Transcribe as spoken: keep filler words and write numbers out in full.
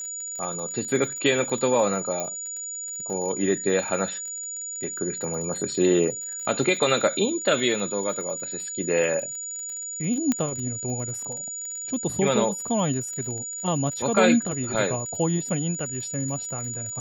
あの、哲学系の言葉をなんか、こう入れて話してくる人もいますし、あと結構なんかインタビューの動画とか私好きで、インタビューの動画ですか？ちょっと想今の像つかないですけど、あ、街角若い、インタビューとはい、か、こういう人にインタビューしてみましたみたいな感